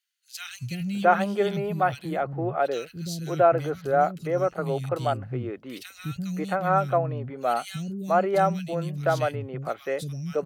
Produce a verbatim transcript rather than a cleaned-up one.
जाहांगीरनि माहि आखु आरो उदार गोसोआ बे बाथ्राखौ फोरमान होयो दि बिथांहा गावनि बिमा मारियाम उन जामानीनि फारसे